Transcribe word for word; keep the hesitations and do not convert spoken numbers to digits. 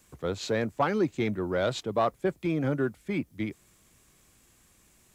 surface and finally came to rest about fifteen hundred feet beyond.